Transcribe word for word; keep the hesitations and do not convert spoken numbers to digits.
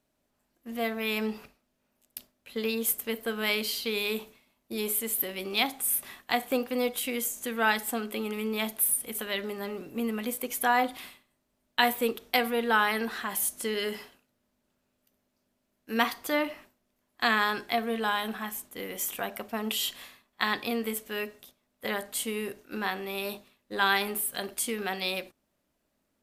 very pleased with the way she uses the vignettes. I think when you choose to write something in vignettes, it's a very minim minimalistic style. I think every line has to matter and every line has to strike a punch. And in this book there are too many lines and too many